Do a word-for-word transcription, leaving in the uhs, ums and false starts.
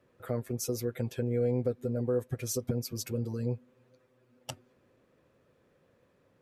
Conferences were continuing, but the number of participants was dwindling.